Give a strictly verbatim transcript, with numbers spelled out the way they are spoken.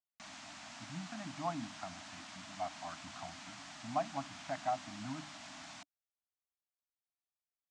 If you've been enjoying these conversations about art and culture, you might want to check out the newest